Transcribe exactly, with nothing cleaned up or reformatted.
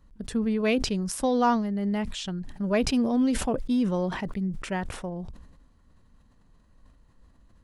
But to be waiting so long in inaction, and waiting only for evil, had been dreadful.